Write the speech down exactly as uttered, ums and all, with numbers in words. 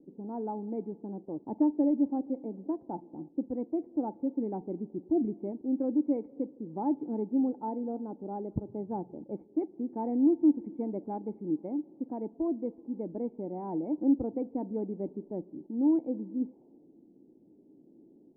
instituțional la un mediu sănătos. Această lege face exact asta. Sub pretextul accesului la servicii publice, introduce excepții vagi în regimul ariilor naturale protejate. Excepții care nu sunt suficient de clar definite și care pot deschide breșe reale în protecția biodiversității. Nu există